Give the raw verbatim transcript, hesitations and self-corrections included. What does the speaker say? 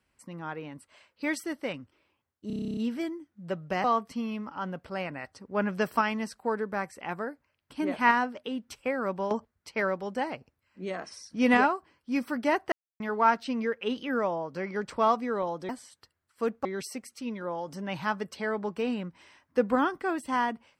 listening audience. Here's the thing. Even the best ball team on the planet, one of the finest quarterbacks ever, can yeah. have a terrible, terrible day. Yes. You know, yeah. you forget that when you're watching your eight-year-old or your twelve-year-old or football, your sixteen-year-old, and they have a terrible game. The Broncos had